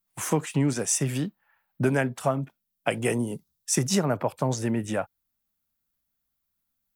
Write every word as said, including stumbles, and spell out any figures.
où Fox News a sévi, Donald Trump a gagné. C'est dire l'importance des médias.